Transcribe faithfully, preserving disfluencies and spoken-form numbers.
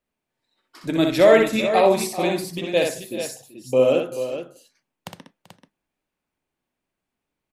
The majority always claims to be pacifist, but